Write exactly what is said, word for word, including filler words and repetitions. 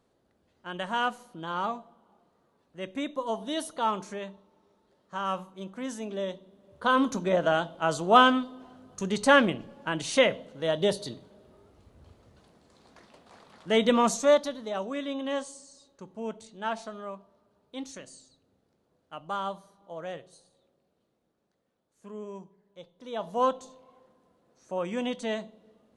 and a half now, the people of this country have increasingly come together as one to determine and shape their destiny. They demonstrated their willingness to put national interests above all else through a clear vote for unity